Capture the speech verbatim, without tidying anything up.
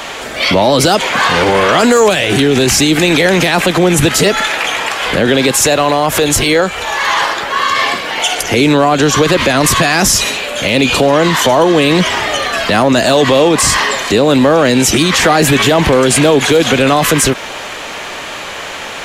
Ball is up, and we're underway here this evening. Guerin Catholic wins the tip. They're going to get set on offense here. Hayden Rogers with it, bounce pass. Andy Corin, far wing. Now on the elbow, it's Dylan Murrins. He tries the jumper, is no good, but an offensive